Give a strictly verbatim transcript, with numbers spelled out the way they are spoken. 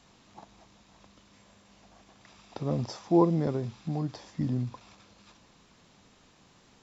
трансформеры мультфильм